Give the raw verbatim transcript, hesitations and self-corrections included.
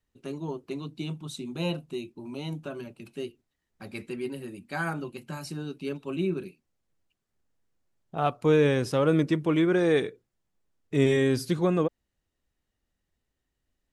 Tengo, tengo tiempo sin verte, coméntame a qué te, a qué te vienes dedicando, qué estás haciendo de tu tiempo libre. Ah, pues ahora en mi tiempo libre eh, estoy jugando.